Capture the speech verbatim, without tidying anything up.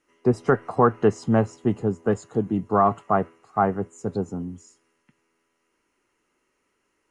District Court dismissed because this could be brought by private citizens.